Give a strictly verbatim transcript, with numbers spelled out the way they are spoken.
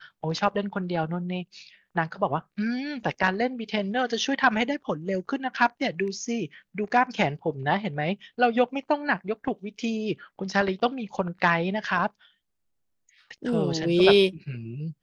โอ๊ย ชอบเล่นคนเดียวนู่นนี่ นางก็บอกว่า "อืม แต่การเล่น Retainer จะช่วยทำให้ได้ผลเร็วขึ้นนะครับ เนี่ยดูสิ ดูกล้ามแขนผมนะ เห็นไหม เรายกไม่ต้องหนัก ยกถูกวิธี คุณชาลีต้องมีคนไกด์นะครับ" เธอ ฉันก็แบบ อุ๊ย อื้อฮือ